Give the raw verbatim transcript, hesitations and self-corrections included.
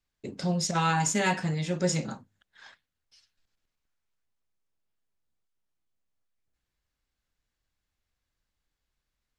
通宵啊，现在肯定是不行了。